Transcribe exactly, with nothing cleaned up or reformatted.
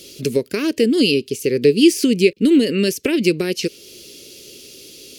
адвокати, ну і якісь рядові судді. Ну, ми, ми справді бачили